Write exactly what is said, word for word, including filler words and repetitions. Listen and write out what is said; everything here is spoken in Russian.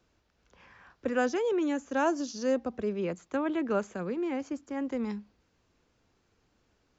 приложение меня сразу же поприветствовали голосовыми ассистентами